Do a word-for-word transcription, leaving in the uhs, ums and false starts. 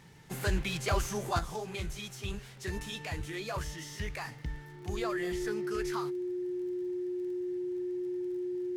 分比较舒缓，后面激情，整体感觉要史诗感，不要人声歌唱。